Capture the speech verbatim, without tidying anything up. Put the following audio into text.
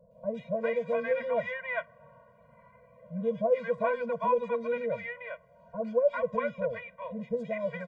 a political union. And in place of the political union, and with the people in two thousand